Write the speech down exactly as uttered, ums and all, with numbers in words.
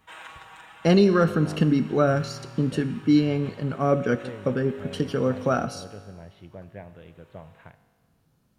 Any reference can be blessed into being an object of a particular class.